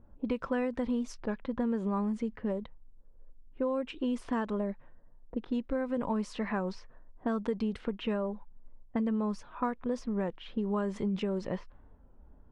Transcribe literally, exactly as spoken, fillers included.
He declared that he instructed them as long as he could. George E. Sadler, the keeper of an oyster house, held the deed for Joe, and the most heartless wretch he was in Joe's estimation.